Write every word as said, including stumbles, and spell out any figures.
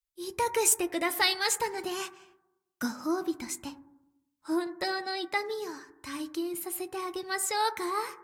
痛くしてくださいましたので、ご褒美として、本当の痛みを体験させてあげましょうか。